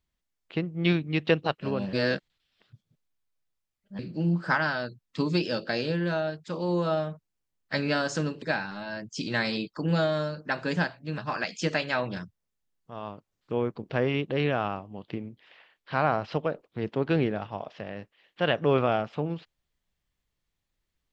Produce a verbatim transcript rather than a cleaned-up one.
khiến như như chân thật luôn ấy. Cái, cái cũng khá là thú vị ở cái ờ, chỗ ờ, anh uh, Sông Đông với cả chị này cũng ờ, đám cưới thật nhưng mà họ lại chia tay nhau nhỉ. Ờ, tôi cũng thấy đây là một tin khá là sốc ấy, vì tôi cứ nghĩ là họ sẽ rất đẹp đôi và sống